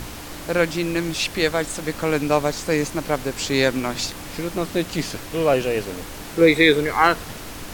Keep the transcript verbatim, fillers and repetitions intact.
rodzinnym śpiewać, sobie kolędować, to jest naprawdę przyjemność. Wśród nocnej ciszy. Królejże Jezuniu. Królejże Jezuniu, a